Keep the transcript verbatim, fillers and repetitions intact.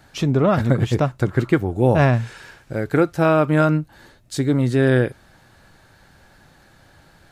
주인들은 아닐 것이다. 저는 그렇게 보고 네. 그렇다면 지금 이제